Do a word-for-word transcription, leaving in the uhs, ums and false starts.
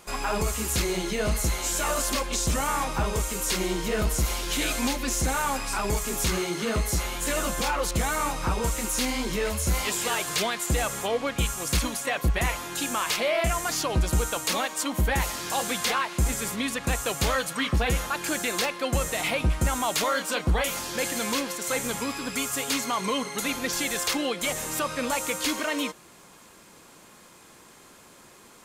I will continue. Solid smoking strong. I will continue. Keep moving sound. I will continue. Till the bottle's gone. I will continue. It's like one step forward equals two steps back. Keep my head on my shoulders with a blunt too fat. All we got is this music, let the words replay. I couldn't let go of the hate, now my words are great. Making the moves to slave in the booth to the beat to ease my mood. Relieving the shit is cool, yeah, something like a cue, but I need